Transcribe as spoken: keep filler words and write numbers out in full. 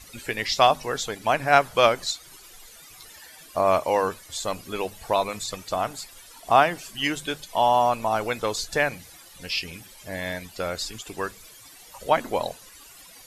unfinished software, so it might have bugs uh, or some little problems sometimes. I've used it on my Windows ten machine, and uh, seems to work quite well.